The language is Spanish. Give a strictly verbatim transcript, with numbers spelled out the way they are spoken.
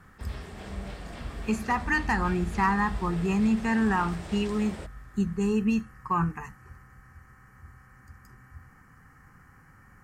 Está protagonizada por Jennifer Love Hewitt y David Conrad.